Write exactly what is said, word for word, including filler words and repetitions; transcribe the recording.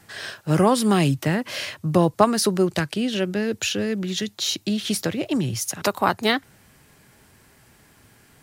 rozmaite, bo pomysł był taki, żeby przybliżyć i historię, i miejsca. Dokładnie.